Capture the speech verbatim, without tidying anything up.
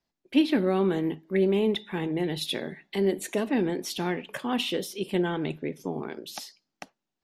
Peter Roman remained Prime Minister, and its government started cautious economic reforms.